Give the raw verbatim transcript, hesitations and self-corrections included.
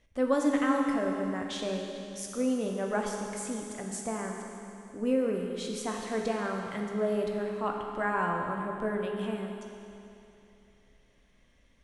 There was an alcove in that shade, screening a rustic seat and stand. Weary, she sat her down and laid her hot brow on her burning hand.